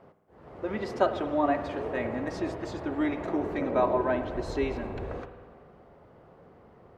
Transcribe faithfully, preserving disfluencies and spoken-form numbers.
Let me just touch on one extra thing, and this is this is the really cool thing about our range this season.